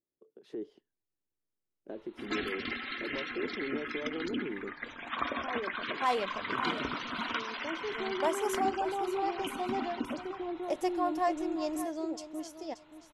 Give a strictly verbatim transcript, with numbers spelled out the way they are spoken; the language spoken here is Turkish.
Şey. Erkeksiz bir yere. Ya başka yok mu? Üniversite yazanlar mıydı? Hayır tabii. Hayır tabii. Başka sorduğum olsaydı sanırım Attack on Titan'ın yeni sezonu çıkmıştı ya.